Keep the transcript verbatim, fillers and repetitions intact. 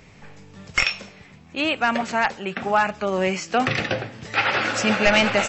Y vamos a licuar todo esto. Simplemente